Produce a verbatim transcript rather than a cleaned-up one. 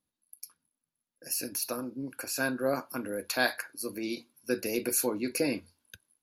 Es entstanden "Cassandra", "Under Attack" sowie "The Day Before You Came".